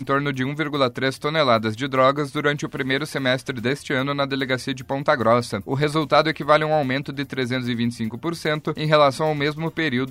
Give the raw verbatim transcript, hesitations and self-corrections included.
em torno de um vírgula três toneladas de drogas durante o primeiro semestre deste ano na delegacia de Ponta Grossa. O resultado equivale a um aumento de trezentos e vinte e cinco por cento em relação ao mesmo período